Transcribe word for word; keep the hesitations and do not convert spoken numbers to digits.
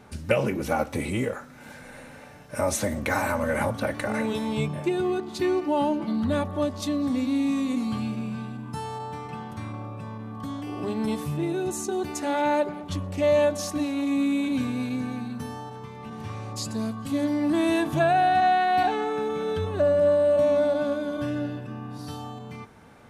His belly was out to here. And I was thinking, God, how am I going to help that guy? When you get what you want and not what you need. When you feel so tired that you can't sleep. Stuck in reverse.